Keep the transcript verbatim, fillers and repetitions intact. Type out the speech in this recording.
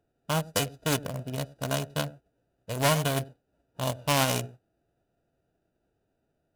As they stood on the escalator, they wondered how high